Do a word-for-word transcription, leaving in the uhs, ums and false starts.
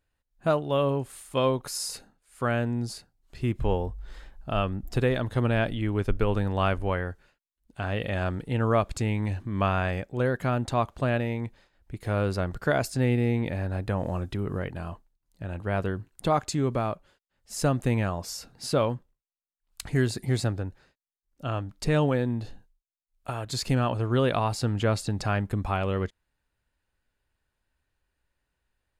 Hello, folks, friends, people. Um, today I'm coming at you with a Building Livewire. I am interrupting my Laracon talk planning because I'm procrastinating and I don't want to do it right now. And I'd rather talk to you about something else. So here's here's something. Um, Tailwind uh, just came out with a really awesome just-in-time compiler, which